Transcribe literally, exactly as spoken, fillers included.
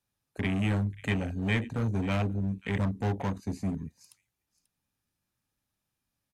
Creían que las letras del álbum eran poco accesibles.